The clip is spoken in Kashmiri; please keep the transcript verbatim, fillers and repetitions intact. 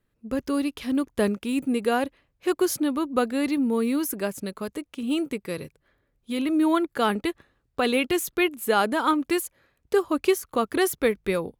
بطور کھینُک تنقیدی نگار ہیوٚکس نہٕ بہٕ بغٲر مویوٗس گژھنہٕ کھوتہٕ کِہنیہ تہ کٔرتھ ییٚلہ میون کانٹہٕ پلیٹس پیٹھ زیادٕ آمتس تہٕ ہوٚکھس کۄکرس پیٹھ پیوٚو۔